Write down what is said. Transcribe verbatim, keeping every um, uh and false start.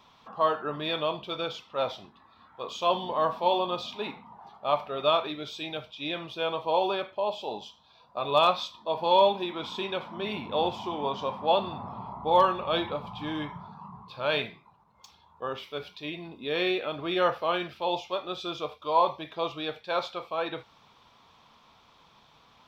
part remain unto this present, but some are fallen asleep. After that he was seen of James, then of all the apostles. And last of all he was seen of me, also as of one born out of due time. Verse fifteen, yea, and we are found false witnesses of God, because we have testified of